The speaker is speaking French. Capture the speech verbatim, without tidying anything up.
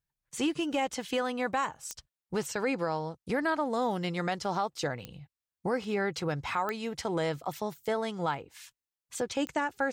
so you can get to feeling your best. With Cerebral, you're not alone in your mental health journey. We're here to empower you to live a fulfilling life. So take that first